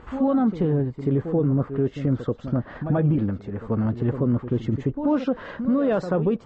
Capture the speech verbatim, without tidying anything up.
фоном, телефон мы включим, собственно, мобильным телефоном, а телефон мы включим чуть позже. Ну и о событиях